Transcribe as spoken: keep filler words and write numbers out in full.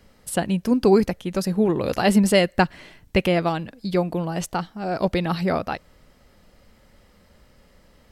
niin tuntuu yhtäkkiä tosi hulluilta. Esimerkiksi se, että tekee vaan jonkunlaista ö, opinahjoa tai